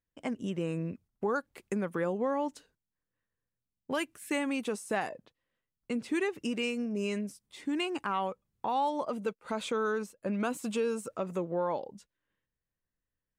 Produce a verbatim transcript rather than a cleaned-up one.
and eating work in the real world? Like Sammy just said, intuitive eating means tuning out all of the pressures and messages of the world.